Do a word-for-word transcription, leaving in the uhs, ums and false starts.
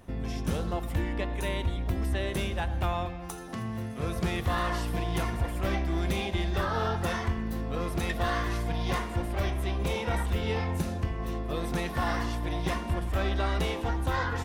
Wir stehen noch Flüge gerade raus in den Tag. Weil's mich fast verjagt vor Freude und ich dich lobe. Weil's mich fast verjagt vor Freude sing ich das Lied. Weil's mich fast verjagt vor Freude lass ich von